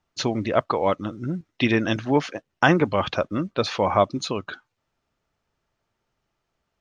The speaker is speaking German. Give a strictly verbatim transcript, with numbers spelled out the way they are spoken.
zogen die Abgeordneten, die den Entwurf eingebracht hatten, das Vorhaben zurück.